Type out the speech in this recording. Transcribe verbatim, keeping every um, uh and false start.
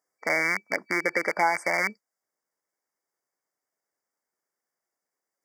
thing, like be the bigger person.